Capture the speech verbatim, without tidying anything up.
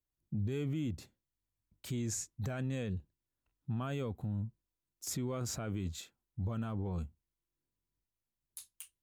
David, Kiss Daniel, Mayokun, Tiwa Savage, Burna Boy.